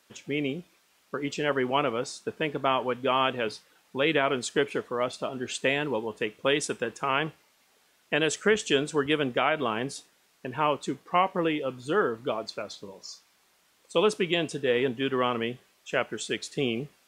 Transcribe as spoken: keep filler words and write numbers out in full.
meaning for each and every one of us to think about what God has laid out in Scripture for us to understand what will take place at that time. And as Christians, we're given guidelines on how to properly observe God's festivals. So let's begin today in Deuteronomy chapter sixteen.